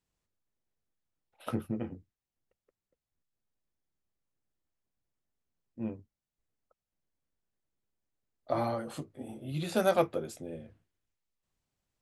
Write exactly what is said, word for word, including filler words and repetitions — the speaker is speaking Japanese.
うん。ああ、ふイギリスはなかったですね。